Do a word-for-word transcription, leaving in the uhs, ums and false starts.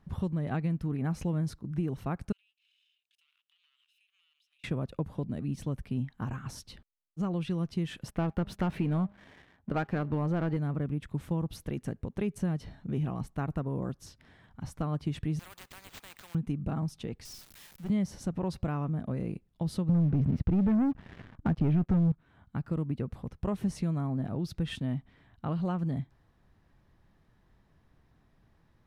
obchodnej agentúry na Slovensku Deal Factory, zvyšovať obchodné výsledky a rásť. Založila tiež startup Stafino, dvakrát bola zaradená v rebríčku Forbes tridsať po tridsať, vyhrala Startup Awards a stala tiež pri zrode tanečnej komunity Bounce Chicks. Dnes sa porozprávame o jej osobnom biznis príbehu a tiež o tom, ako robiť obchod profesionálne a úspešne, ale hlavne